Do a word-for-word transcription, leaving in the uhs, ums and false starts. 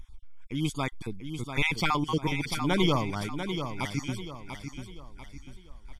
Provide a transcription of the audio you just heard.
I use like the, I use like anti logo, which none of y'all like. None of y'all like. I can use, I can use, I can use.